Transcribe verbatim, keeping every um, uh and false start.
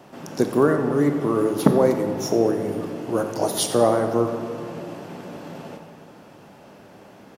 The Grim Reaper is waiting for you, reckless driver.